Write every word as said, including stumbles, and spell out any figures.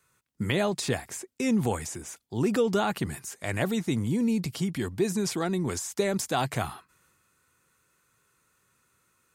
Mail checks, invoices, legal documents, and everything you need to keep your business running with Stamps dot com.